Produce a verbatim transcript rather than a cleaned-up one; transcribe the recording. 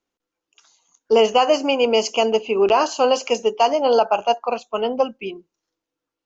Les dades mínimes que han de figurar són les que es detallen en l'apartat corresponent del P I N.